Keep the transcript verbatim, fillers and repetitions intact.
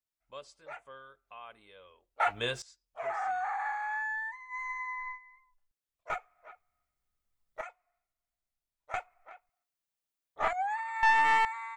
Bustin' Fur Audio. Miss Pussy.